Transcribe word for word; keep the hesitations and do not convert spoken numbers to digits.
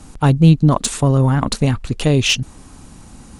I need not follow out the application.